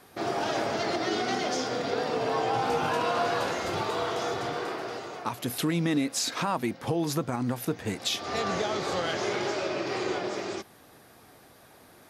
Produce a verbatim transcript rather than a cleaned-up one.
After three minutes, Harvey pulls the band off the pitch. Didn't go for it.